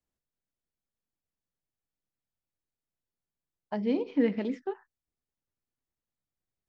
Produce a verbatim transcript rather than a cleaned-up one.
¿Allí? ¿De Jalisco?